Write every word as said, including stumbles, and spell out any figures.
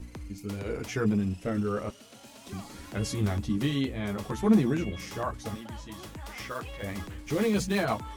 He's the chairman and founder of As Seen on T V, and of course one of the original sharks on A B C's Shark Tank. Joining us now,